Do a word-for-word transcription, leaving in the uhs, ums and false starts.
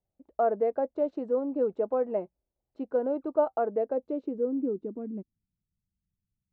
अर्दें कच्चें शिजोवन घेवचें पडलें चिकनूय तुका अर्दें कच्चें शिजोवन घेवचें पडलें